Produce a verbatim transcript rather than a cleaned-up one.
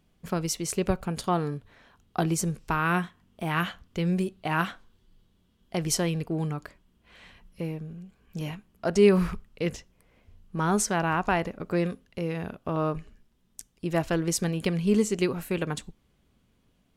For hvis vi slipper kontrollen, og ligesom bare er dem vi er, er vi så egentlig gode nok. Øhm, ja, og det er jo et meget svært arbejde at gå ind, øh, og i hvert fald hvis man igennem hele sit liv har følt, at man skulle